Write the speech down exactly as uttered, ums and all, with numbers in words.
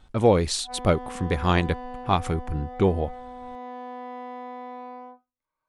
A voice spoke from behind a half-opened door.